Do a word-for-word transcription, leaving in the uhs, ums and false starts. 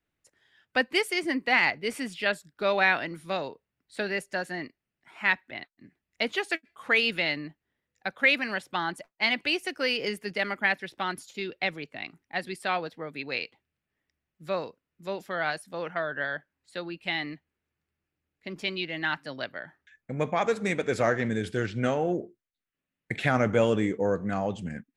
But this isn't that. This is just go out and vote. So this doesn't happen. It's just a craven, a craven response. And it basically is the Democrats' response to everything, as we saw with Roe v. Wade. Vote, vote for us, vote harder so we can continue to not deliver. And what bothers me about this argument is there's no accountability or acknowledgement